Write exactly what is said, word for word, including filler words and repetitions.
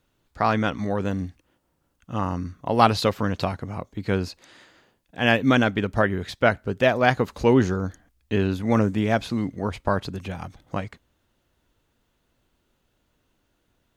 probably meant more than um, a lot of stuff we're going to talk about, because, and it might not be the part you expect, but that lack of closure is one of the absolute worst parts of the job. Like,